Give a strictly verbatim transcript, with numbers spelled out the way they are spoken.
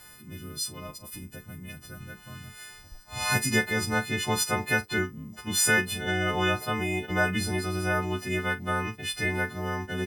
miről szól a fintek, meg milyen trendek vannak? Hát igyekeznek, és hoztam kettő plusz egy ö, olyat, ami már bizonyított az elmúlt években, és tényleg ö,